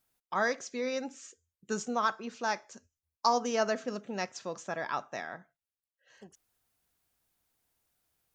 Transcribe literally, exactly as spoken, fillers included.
our experience does not reflect all the other Filipinx folks that are out there.